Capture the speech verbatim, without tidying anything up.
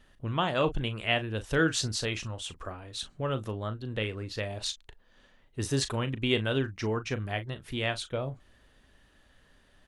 When my opening added a third sensational surprise, one of the London dailies asked, "Is this going to be another Georgia Magnet fiasco?"